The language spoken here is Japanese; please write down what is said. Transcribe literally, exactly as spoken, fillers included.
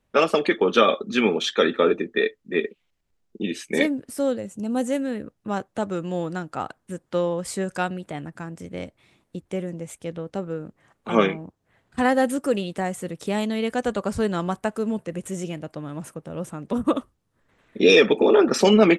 奈良さんも結構じゃあ、ジムもしっかり行かれてて、で、いいですね。全部、そうですね。まあ、ジムは多分もうなんかずっと習慣みたいな感じで行ってるんですけど、多分、あはい。の、体作りに対する気合の入れ方とかそういうのは全くもって別次元だと思います、小太郎さんと。いやいや、僕もなんかそんなめ